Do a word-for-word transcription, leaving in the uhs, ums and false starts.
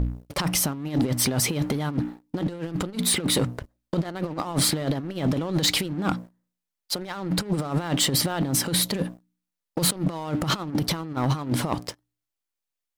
tacksam medvetslöshet igen när dörren på nytt slogs upp och denna gång avslöjade en medelålders kvinna som jag antog var värdshusvärdens hustru och som bar på handkanna och handfat.